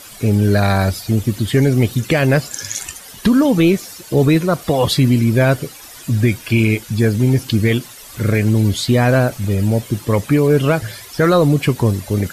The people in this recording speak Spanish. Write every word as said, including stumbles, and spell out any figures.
en las instituciones mexicanas. ¿Tú lo ves o ves la posibilidad de que Yasmín Esquivel renunciara de motu propio, Ezra? Se ha hablado mucho con, con